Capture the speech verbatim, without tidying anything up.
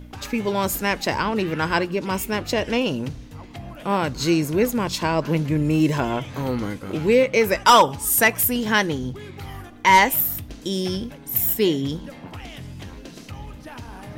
people on Snapchat. I don't even know how to get my Snapchat name. Oh, geez. Where's my child when you need her? Oh, my God. Where is it? Oh, Sexy Honey. S E C